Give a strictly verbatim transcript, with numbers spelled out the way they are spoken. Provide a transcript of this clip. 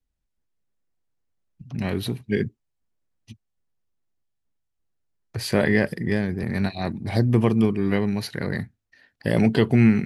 يعني يوسف ليه؟ بس لا، جا- جامد يعني. انا بحب برضو الراب المصري قوي يعني. يعني ممكن اكون